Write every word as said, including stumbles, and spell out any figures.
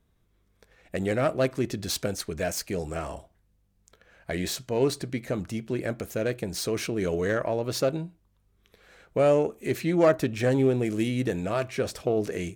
And you're not likely to dispense with that skill now. Are you supposed to become deeply empathetic and socially aware all of a sudden? Well, if you are to genuinely lead and not just hold a